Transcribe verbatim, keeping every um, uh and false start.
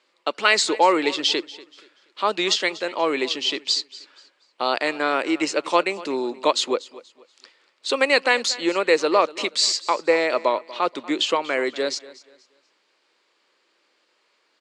applies to all relationships. How do you strengthen all relationships? Uh, and uh, it is according to God's word. So many times, you know, there's a lot of tips out there about how to build strong marriages.